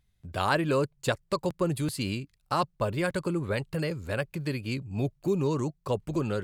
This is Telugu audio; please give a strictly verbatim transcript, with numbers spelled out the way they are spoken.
దారిలో చెత్తకుప్పను చూసి, ఆ పర్యాటకులు వెంటనే వెనక్కి తిరిగి ముక్కు, నోరు కప్పుకున్నారు.